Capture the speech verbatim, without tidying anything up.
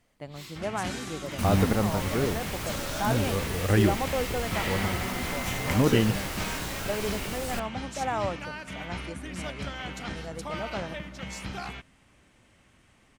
Tengo incendio ma ini juga deh. Ah, tapi bentar dulu. Rayu. Vamos todo de camino. No de. La verdad es que me digan, vamos junto a las ocho, a las diez y media. Mira, de que loca,